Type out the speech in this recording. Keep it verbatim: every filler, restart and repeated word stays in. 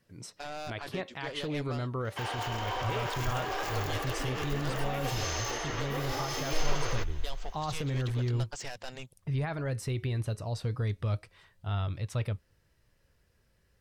Uh, and I can't I actually yeah, yeah, remember if this was one of my call-outs or not, or I think Sapiens was, or maybe the podcast was, but awesome interview. If you haven't read Sapiens, that's also a great book. Um, it's like a